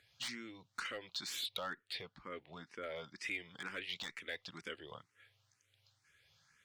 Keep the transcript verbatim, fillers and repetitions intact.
did you come to start TipHub with uh, the team, and how did you get connected with everyone?